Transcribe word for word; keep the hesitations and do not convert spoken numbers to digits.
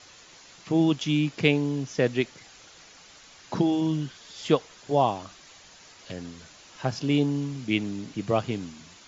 Foo Chee Keng Cedric, Khoo Seok Wan, and Haslir Bin Ibrahim.